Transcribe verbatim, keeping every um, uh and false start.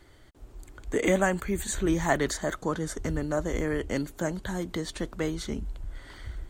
The airline previously had its headquarters in another area in Fengtai District, Beijing.